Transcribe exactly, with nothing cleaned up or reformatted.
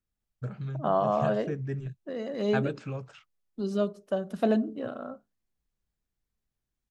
بروح من اه لآخر الدنيا، هي هي دي هبات في القطر. بالظبط. انت أنت فعلا